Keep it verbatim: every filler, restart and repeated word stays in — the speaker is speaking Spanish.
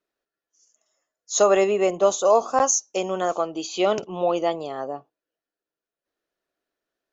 Sobreviven dos hojas en una condición muy dañada.